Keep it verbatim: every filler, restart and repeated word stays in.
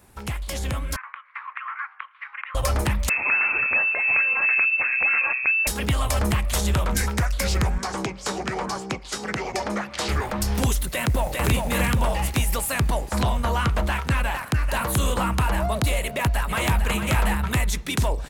Пусть темпо, в ритме Рэмбо, спиздил сэмпл, словно лампа, так надо. Танцую ламбада, вон те ребята, моя бригада. Magic people,